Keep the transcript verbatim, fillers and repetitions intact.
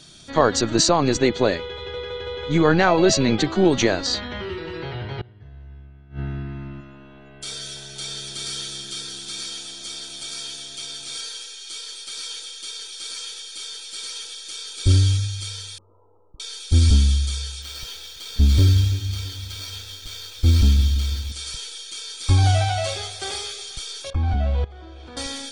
parts of the song as they play. You are now listening to Cool Jazz.